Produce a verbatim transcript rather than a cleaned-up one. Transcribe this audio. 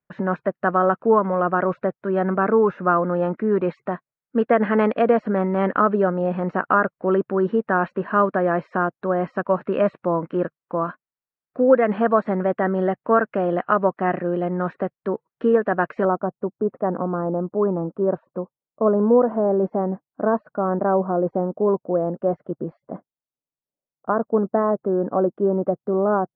nostettavalla kuomulla varustettujen barouche-vaunujen kyydistä, miten hänen edesmenneen aviomiehensä arkku lipui hitaasti hautajaissaattueessa kohti Espoon kirkkoa. Kuuden hevosen vetämille korkeille avokärryille nostettu, kiiltäväksi lakattu pitkänomainen puinen kirstu oli murheellisen, raskaan rauhallisen kulkueen keskipiste. Arkun päätyyn oli kiinnitetty laatti,